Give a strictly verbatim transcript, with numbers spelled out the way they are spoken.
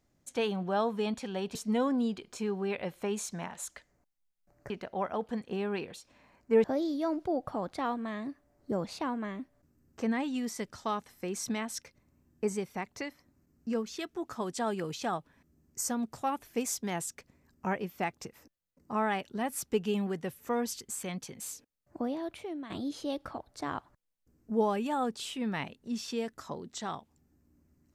Stay in well-ventilated. There's no need to wear a face mask or open areas. There 可以用布口罩吗？有效吗？ Can I use a cloth face mask? Is it effective? 有些布口罩有效。Some cloth face masks are effective. All right, let's begin with the first sentence. 我要去买一些口罩。我要去买一些口罩。